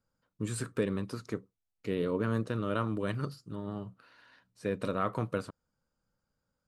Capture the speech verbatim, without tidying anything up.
muchos experimentos que, que obviamente no eran buenos, no se trataba con personas